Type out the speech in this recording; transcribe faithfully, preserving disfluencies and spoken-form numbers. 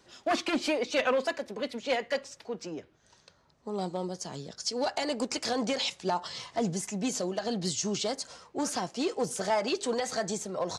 واش كاين شي شي عروسه كتبغي تمشي هكاك سكوتيه؟ والله ماما تعيقتي، وانا قلت لك غندير حفله، البس البسه ولا غنلبس جوجات وصافي، والصغاريت والناس غادي يسمعوا